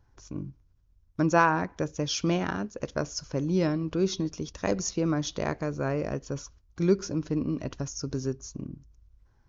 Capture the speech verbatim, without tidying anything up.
Man sagt, dass der Schmerz, etwas zu verlieren, durchschnittlich drei bis viermal stärker sei als das Glücksempfinden, etwas zu besitzen.